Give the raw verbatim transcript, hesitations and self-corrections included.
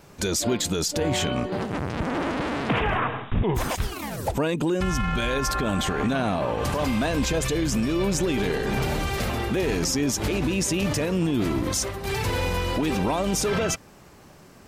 To switch the station. Franklin's Best Country. Now, from Manchester's news leader, this is A B C ten News with Ron Sylvester.